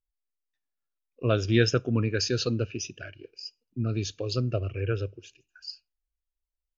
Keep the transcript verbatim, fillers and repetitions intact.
Les vies de comunicació són deficitàries, no disposen de barreres acústiques.